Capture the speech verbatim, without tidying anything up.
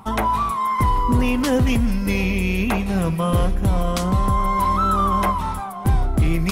നിനവിന്നീനമാകാം.